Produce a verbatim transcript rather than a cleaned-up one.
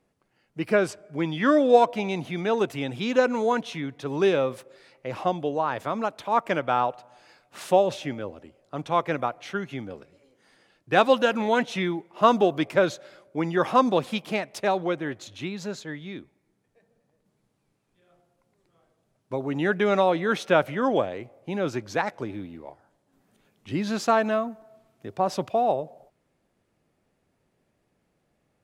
Because when you're walking in humility, and He doesn't want you to live a humble life. I'm not talking about false humility. I'm talking about true humility. Devil doesn't want you humble because when you're humble, he can't tell whether it's Jesus or you. But when you're doing all your stuff your way, he knows exactly who you are. Jesus I know, the Apostle Paul,